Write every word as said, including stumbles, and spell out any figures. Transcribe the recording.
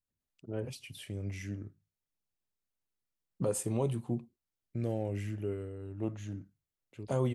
Je sais pas Ouais. si tu te souviens de Jules. Bah, c'est moi, du coup. Non, Jules, euh, l'autre Jules. Jules. Ah oui,